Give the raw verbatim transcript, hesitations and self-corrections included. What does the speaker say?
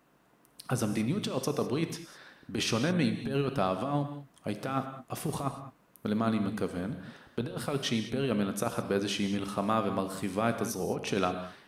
אז המדיניות של ארצות הברית, בשונה מאימפריות העבר, הייתה הפוכה. ולמה אני מכוון? בדרך כלל כשאימפריה מנצחת באיזושהי מלחמה ומרחיבה את הזרועות שלה,